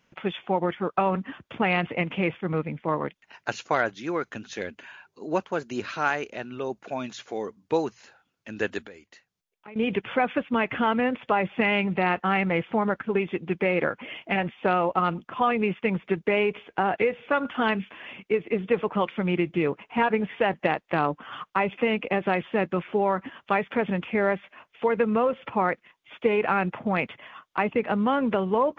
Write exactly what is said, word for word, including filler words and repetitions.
push forward her own plans and case for moving forward. As far as you were concerned, what was the high and low points for both in the debate? I need to preface my comments by saying that I am a former collegiate debater, and so um, calling these things debates uh, is sometimes is, is difficult for me to do. Having said that, though, I think, as I said before, Vice President Harris, for the most part, stayed on point. I think among the low